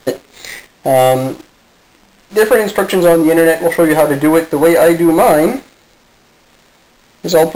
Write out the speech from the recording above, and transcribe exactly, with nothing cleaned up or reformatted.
Um, different instructions on the internet will show you how to do it. The way I do mine is I'll